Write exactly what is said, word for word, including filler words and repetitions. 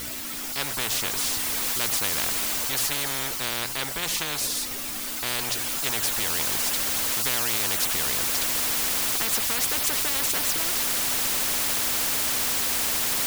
ambitious, let's say that. You seem uh, ambitious and inexperienced, very inexperienced. I suppose that's a fair assessment.